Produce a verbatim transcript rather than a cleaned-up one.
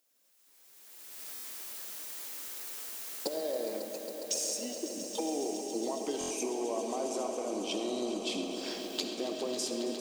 É, se for uma pessoa mais abrangente, que tenha conhecimento